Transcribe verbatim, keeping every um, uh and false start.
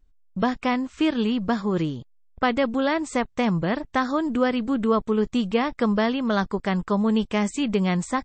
Bahkan Firly Bahuri, pada bulan September tahun dua ribu dua puluh tiga kembali melakukan komunikasi dengan saksi